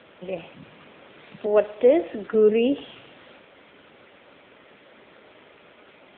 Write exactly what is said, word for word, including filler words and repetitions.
Okay. What is Guri?